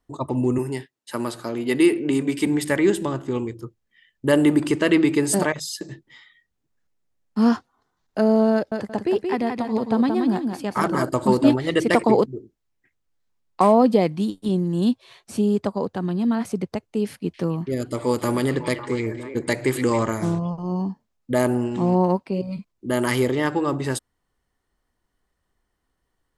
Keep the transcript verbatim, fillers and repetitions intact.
Muka pembunuhnya sama sekali. Jadi dibikin misterius banget film itu. Dan dibikin kita dibikin Eh, stres. ah, eh, tapi ada tokoh utamanya nggak? Siapa? Ada tokoh Maksudnya utamanya si tokoh detektif, ut- Bu. Oh, jadi ini si tokoh utamanya malah si detektif gitu. Ya, tokoh utamanya detektif, detektif dua orang. Oh, Dan oh oke. dan akhirnya aku nggak bisa